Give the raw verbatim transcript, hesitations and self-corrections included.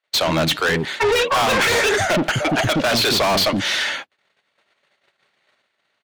So that's great. Um, that's just awesome.